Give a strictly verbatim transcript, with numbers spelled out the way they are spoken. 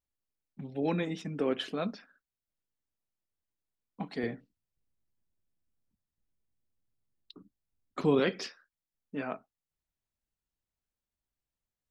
Wohne ich in Deutschland? Okay, korrekt. Ja,